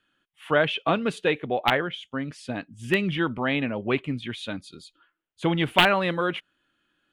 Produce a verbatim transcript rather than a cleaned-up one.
Fresh, unmistakable Irish Spring scent zings your brain and awakens your senses. So when you finally emerge